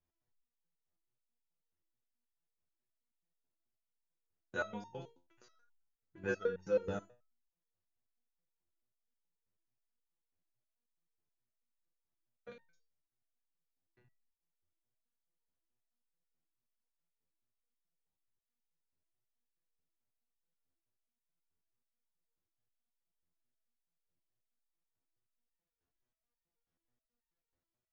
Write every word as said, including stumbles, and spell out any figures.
لا مظبوط. بالنسبة للمثال ده،